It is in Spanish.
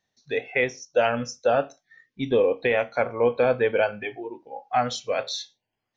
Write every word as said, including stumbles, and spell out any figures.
de Hesse-Darmstadt y Dorotea Carlota de Brandeburgo-Ansbach.